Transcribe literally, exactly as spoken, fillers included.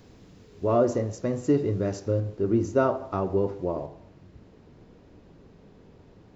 while it's an expensive investment the result are worthwhile